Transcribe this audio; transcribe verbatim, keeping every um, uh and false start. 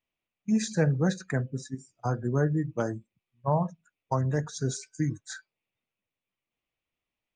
East and West campuses are divided by North Poindexter Street.